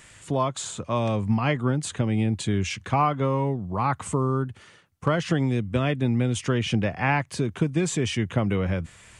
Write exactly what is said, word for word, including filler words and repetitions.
influx of migrants coming into Chicago, Rockford, pressuring the Biden administration to act. Could this issue come to a head?